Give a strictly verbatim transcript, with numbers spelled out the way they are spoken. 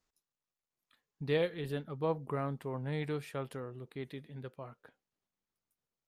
There is an above-ground tornado shelter located in the park.